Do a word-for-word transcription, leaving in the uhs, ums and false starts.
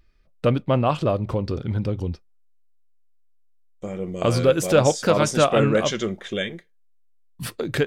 damit man nachladen konnte im Hintergrund. Warte mal. Also da ist der Hauptcharakter war das nicht bei an Ratchet und Clank?